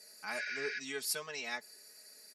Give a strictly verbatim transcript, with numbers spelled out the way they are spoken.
I there, you have so many act